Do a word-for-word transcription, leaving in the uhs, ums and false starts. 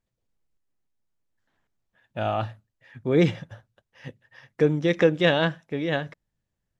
Rồi, quý cưng chứ, cưng chứ hả? Cưng chứ hả?